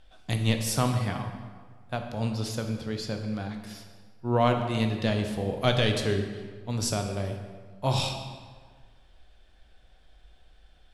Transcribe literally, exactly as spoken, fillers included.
And yet somehow that Bonza seven thirty-seven Max, right at the end of day four, uh, day two on the Saturday, oh,